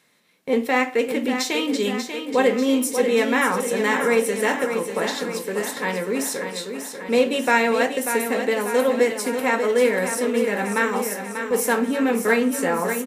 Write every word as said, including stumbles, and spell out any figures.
In fact, they could be changing what it means to be a mouse, and that raises ethical questions for this kind of research. Maybe bioethicists have been a little bit too cavalier, assuming that a mouse with some human brain cells